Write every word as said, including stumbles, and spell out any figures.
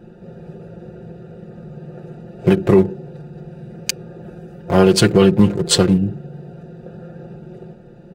Vypru. A velice kvalitních ocelí.